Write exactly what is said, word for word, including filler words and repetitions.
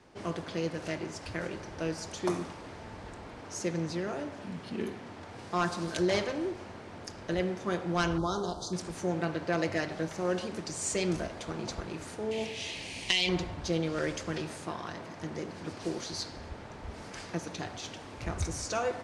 I'll declare that that is carried. Those two, seven zero. Thank you. Item eleven, eleven point one one, actions performed under delegated authority for December twenty twenty-four and January twenty-five, and the report is as attached. Councillor Stowe.